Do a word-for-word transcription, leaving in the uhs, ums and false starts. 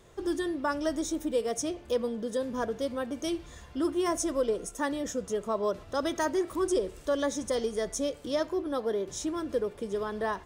দুজন বাংলাদেশে ফিরে গেছে এবং দুজন ভারতের মাটিতেই লুকিয়ে আছে বলে স্থানীয় সূত্রে খবর। তবে তাদের খোঁজে তল্লাশি চালিয়ে যাচ্ছে ইয়াকুবনগরের সীমান্তরক্ষী জওয়ানরা।